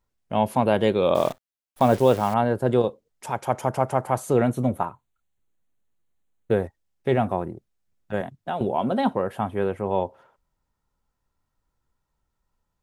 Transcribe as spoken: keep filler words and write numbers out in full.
然后放在这个放在桌子上，然后它就歘歘歘歘歘歘四个人自动发，对，非常高级。对，但我们那会儿上学的时候，